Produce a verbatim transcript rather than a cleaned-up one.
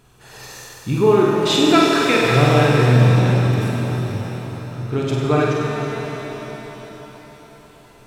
이걸 심각하게 바라봐야 되는 건 아니겠습니까? 그렇죠. 그간에